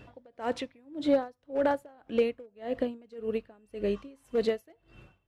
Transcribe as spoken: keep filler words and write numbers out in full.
आपको बता चुकी हूँ। मुझे आज थोड़ा सा लेट हो गया है, कहीं मैं ज़रूरी काम से गई थी, इस वजह से